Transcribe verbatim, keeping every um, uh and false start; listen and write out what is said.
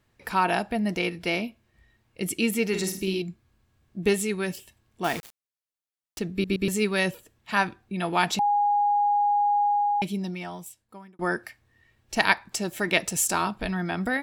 caught up in the day-to-day. It's easy to just be busy with life, to be busy with have you know watching, making the meals, going to work, to act, to forget to stop and remember.